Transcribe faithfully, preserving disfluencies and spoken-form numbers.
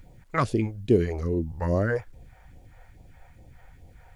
Nothing doing, old boy.